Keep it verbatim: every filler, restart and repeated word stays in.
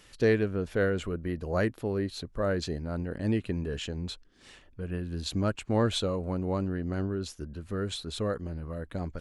state of affairs would be delightfully surprising under any conditions, but it is much more so when one remembers the diverse assortment of our company.